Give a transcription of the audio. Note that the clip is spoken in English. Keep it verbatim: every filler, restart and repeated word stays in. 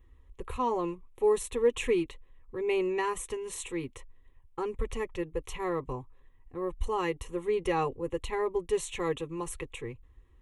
The column, forced to retreat, remained massed in the street, unprotected but terrible, and replied to the redoubt with a terrible discharge of musketry.